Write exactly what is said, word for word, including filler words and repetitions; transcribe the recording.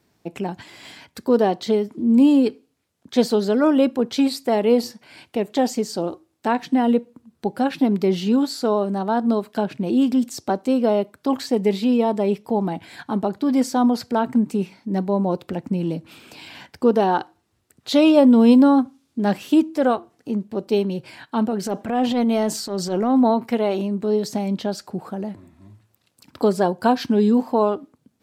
rekla. Tako da, če, ni, če so zelo lepo čiste, res, ker včasih so takšne ali po kakšnem dežju so navadno v kakšne iglic, pa tega je, toliko se drži, ja, da jih komaj. Ampak tudi samo splakniti ne bomo odplaknili. Tako da, če je nujno, na hitro in potem jih, ampak za praženje so zelo mokre in bojo se en čas kuhale. Tako za v kakšno juho